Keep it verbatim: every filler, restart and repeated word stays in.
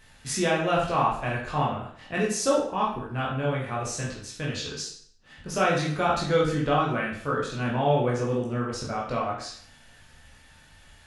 You see, I left off at a comma, and it's so awkward not knowing how the sentence finishes. Besides, you've got to go through Dogland first, and I'm always a little nervous about dogs.